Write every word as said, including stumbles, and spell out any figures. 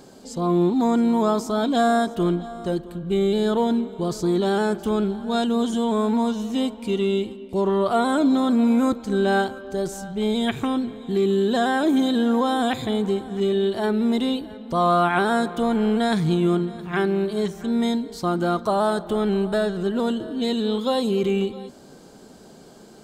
صوم وصلاة تكبير وصلاة ولزوم الذكر قرآن يتلى تسبيح لله الواحد ذي الأمر طاعات نهي عن إثم صدقات بذل للغير